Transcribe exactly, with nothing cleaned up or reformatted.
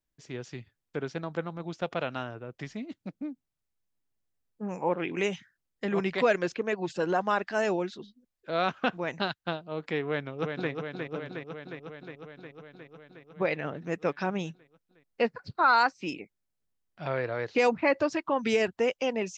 sí o sí. Pero ese nombre no me gusta para nada, ¿a ti sí? Mm, horrible. El Ok. único Hermes que me gusta es la marca de bolsos. Ah, Bueno, ok, bueno, dale, dale, dale, dale, dale, dale, dale, dale, bueno, me toca a mí. Esto es fácil. A ver, a ver. ¿Qué objeto se convierte en el